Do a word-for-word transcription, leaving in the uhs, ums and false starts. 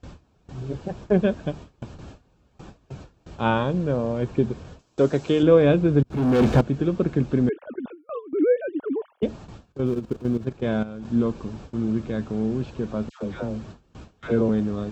Ah, no, es que toca que lo veas desde el primer capítulo porque el primer capítulo uno se queda loco, uno se queda como, uy, ¿qué pasó acá? Pero bueno,